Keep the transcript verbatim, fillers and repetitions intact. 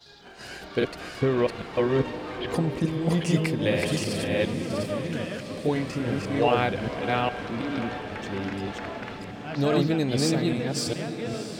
But there are completely led, pointing wide out, not even in the same essence.